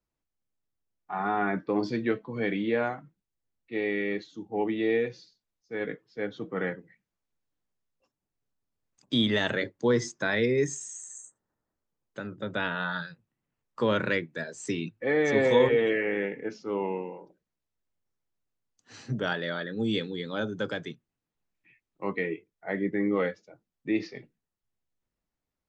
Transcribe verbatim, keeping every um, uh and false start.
Ah, entonces yo escogería que su hobby es ser, ser superhéroe. Y la respuesta es... Tan, tan, tan. Correcta, sí. Su hobby. ¡Eh! Eso. Vale, vale, muy bien, muy bien. Ahora te toca a ti. Ok, aquí tengo esta. Dice.